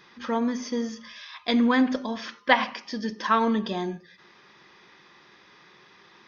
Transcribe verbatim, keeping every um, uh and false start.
promises and went off back to the town again.